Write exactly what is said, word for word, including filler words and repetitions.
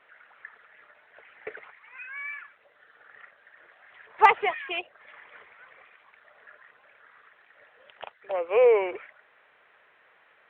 Va chercher. Bravo.